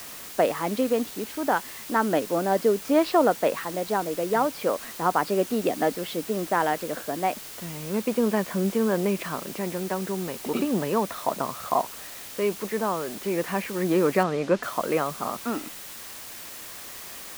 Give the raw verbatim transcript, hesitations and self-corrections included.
北韩这边提出的，那美国呢就接受了北韩的这样的一个要求，然后把这个地点呢就是定在了这个河内。对，因为毕竟在曾经的那场战争当中，美国并没有讨到好，所以不知道这个他是不是也有这样的一个考量哈。嗯。